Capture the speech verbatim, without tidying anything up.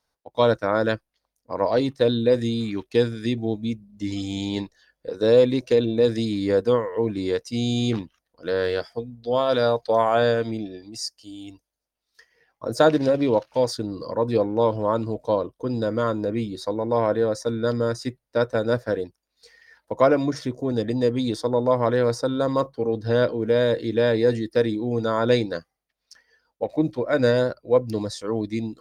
وقال تعالى: أرأيت الذي يكذب بالدين فذلك الذي يدع اليتيم ولا يحض على طعام المسكين. عن سعد بن أبي وقاص رضي الله عنه قال: كنا مع النبي صلى الله عليه وسلم ستة نفر، فقال المشركون للنبي صلى الله عليه وسلم: اطرد هؤلاء لا يجترئون علينا. وكنت أنا وابن مسعود